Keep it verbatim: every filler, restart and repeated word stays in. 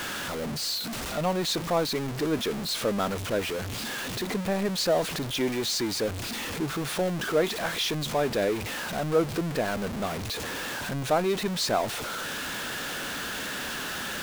talents, and on his surprising diligence for a man of pleasure, to compare himself to Julius Caesar, who performed great actions by day and wrote them down at night, and valued himself